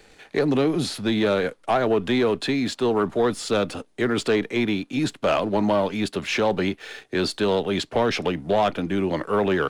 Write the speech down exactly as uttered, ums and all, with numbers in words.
In the news, the uh, Iowa D O T still reports that Interstate eighty eastbound, one mile east of Shelby, is still at least partially blocked and due to an earlier